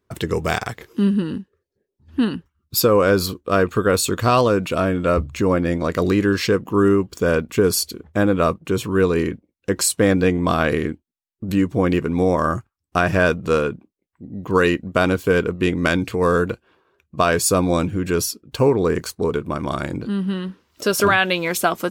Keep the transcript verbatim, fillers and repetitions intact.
have to go back. Mm-hmm. Hmm. So as I progressed through college, I ended up joining like a leadership group that just ended up just really expanding my viewpoint even more. I had the great benefit of being mentored by someone who just totally exploded my mind. Mm-hmm. So surrounding yourself with